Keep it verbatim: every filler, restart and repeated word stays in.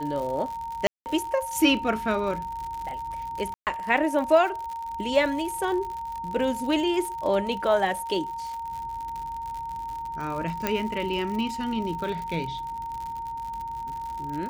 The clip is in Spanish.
No. ¿Te das pistas? Sí, por favor. Dale. ¿Está Harrison Ford, Liam Neeson, Bruce Willis o Nicolas Cage? Ahora estoy entre Liam Neeson y Nicolas Cage. Mm.